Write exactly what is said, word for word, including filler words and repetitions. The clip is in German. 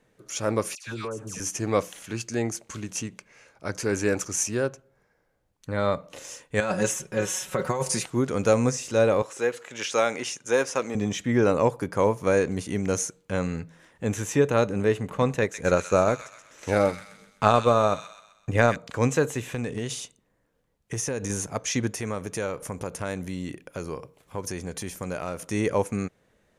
scheinbar viele Leute dieses Thema Flüchtlingspolitik aktuell sehr interessiert. Ja, ja, es, es verkauft sich gut und da muss ich leider auch selbstkritisch sagen, ich selbst habe mir den Spiegel dann auch gekauft, weil mich eben das ähm, interessiert hat, in welchem Kontext er das sagt. Ja, Aber ja, grundsätzlich finde ich, ist ja dieses Abschiebethema wird ja von Parteien wie, also hauptsächlich natürlich von der AfD auf dem